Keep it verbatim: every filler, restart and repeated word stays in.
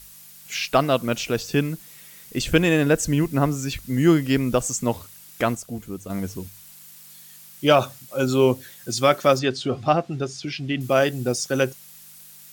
Standardmatch schlechthin. Ich finde, in den letzten Minuten haben sie sich Mühe gegeben, dass es noch ganz gut wird, sagen wir so. Ja, also es war quasi jetzt zu erwarten, dass zwischen den beiden das relativ